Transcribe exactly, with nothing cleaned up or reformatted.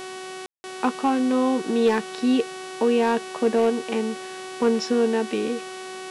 Okonomiyaki Oyakodon and Monsunabe